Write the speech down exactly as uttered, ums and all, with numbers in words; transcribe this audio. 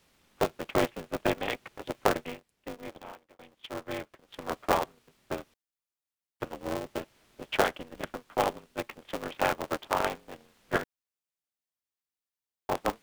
but the choices that they make as a part of the Institute. We have an ongoing survey of consumer problems in the world that is tracking the different problems that consumers have over time and very all of them.